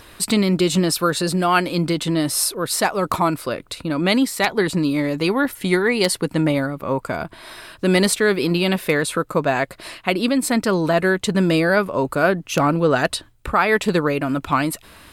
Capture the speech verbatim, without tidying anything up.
Just an Indigenous versus non-Indigenous or settler conflict. You know, many settlers in the area, they were furious with the mayor of Oka. The Minister of Indian Affairs for Quebec had even sent a letter to the mayor of Oka, John Ouellette, prior to the raid on the Pines,